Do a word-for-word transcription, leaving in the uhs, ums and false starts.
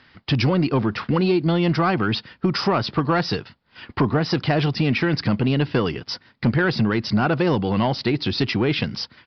to join the over twenty-eight million drivers who trust Progressive. Progressive Casualty Insurance Company and Affiliates. Comparison rates not available in all states or situations.